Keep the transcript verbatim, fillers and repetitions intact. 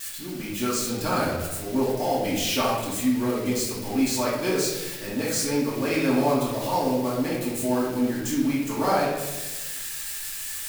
You'll be just in time, for we'll all be shocked if you run against the police like this, and next thing to lay them onto the hollow by making for it when you're too weak to ride.